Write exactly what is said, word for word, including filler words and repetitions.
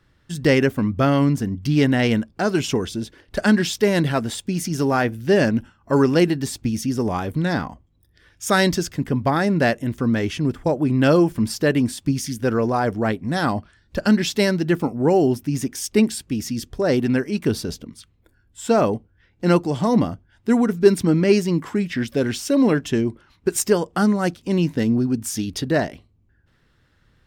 use data from bones and D N A and other sources to understand how the species alive then are related to species alive now. Scientists can combine that information with what we know from studying species that are alive right now to understand the different roles these extinct species played in their ecosystems. So, in Oklahoma, there would have been some amazing creatures that are similar to, but still unlike anything we would see today.